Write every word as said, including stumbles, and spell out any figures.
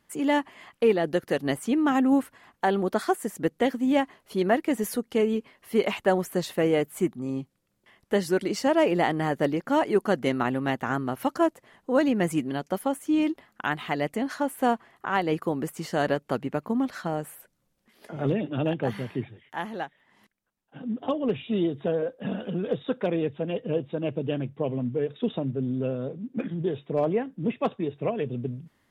أسئلة إلى الدكتور نسيم معلوف المتخصص بالتغذية في مركز السكري في إحدى مستشفيات سيدني. تجدر الإشارة إلى أن هذا اللقاء يقدم معلومات عامة فقط، ولمزيد من التفاصيل عن حالة خاصة عليكم باستشارة طبيبكم الخاص. أهلا أهلا كيفك؟ أهلا. أول شيء السكري it's an epidemic problem خصوصا بأستراليا، مش بس بأستراليا بس